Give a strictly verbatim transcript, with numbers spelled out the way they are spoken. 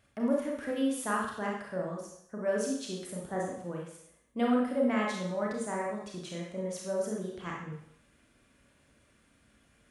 And with her pretty, soft black curls, her rosy cheeks and pleasant voice, no one could imagine a more desirable teacher than Miss Rosalie Patton.